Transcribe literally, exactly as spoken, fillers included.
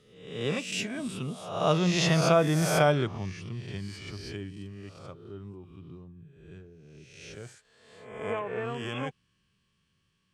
Yemek pişiriyor musunuz? Az önce Şemsa Deniz Sel'le konuştum. Kendisi çok sevdiğim ve kitaplarını okuduğum e, şef.